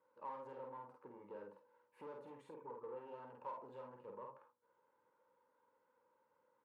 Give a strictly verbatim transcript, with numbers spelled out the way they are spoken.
Anzela mantıklı gibi geldi. Fiyatı yüksek ortada, yani patlıcanlı kebap.